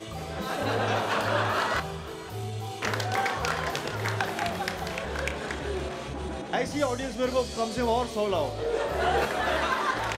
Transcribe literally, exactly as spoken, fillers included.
ऐसी ऑडियंस मेरे को कम से कम और सौ लाओ।